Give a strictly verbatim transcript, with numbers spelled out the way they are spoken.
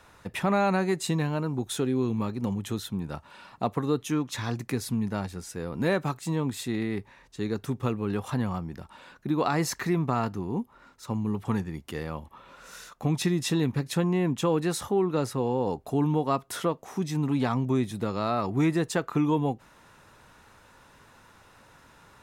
편안하게 진행하는 목소리와 음악이 너무 좋습니다. 앞으로도 쭉 잘 듣겠습니다 하셨어요. 네, 박진영 씨 저희가 두 팔 벌려 환영합니다. 그리고 아이스크림 바도 선물로 보내드릴게요. 공칠이칠 님, 백천님 저 어제 서울 가서 골목 앞 트럭 후진으로 양보해 주다가 외제차 긁어먹